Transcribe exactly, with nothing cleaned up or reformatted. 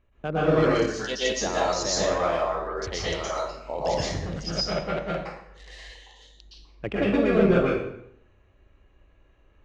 That it gets down samurai armor to take on all the enemies. I can't believe that.